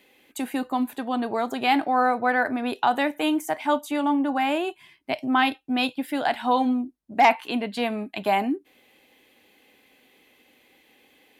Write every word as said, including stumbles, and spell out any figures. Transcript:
to feel comfortable in the world again? Or were there maybe other things that helped you along the way that might make you feel at home back in the gym again?